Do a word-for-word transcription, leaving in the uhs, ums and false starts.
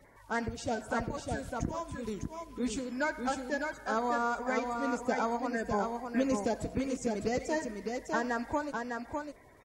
And we shall support you strongly. We should not accept our right minister, our honourable minister, to be intimidated. And I'm calling. And I'm calling.